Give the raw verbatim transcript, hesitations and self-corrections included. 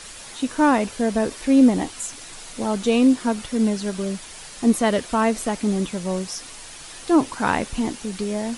She cried for about three minutes, while Jane hugged her miserably and said at five-second intervals, "Don't cry, Panther dear.